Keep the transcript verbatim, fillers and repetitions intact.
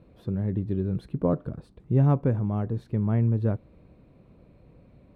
सुना है DJ rhythms की पॉडकास्ट। यहाँ पे हम आर्टिस्ट के माइंड में जा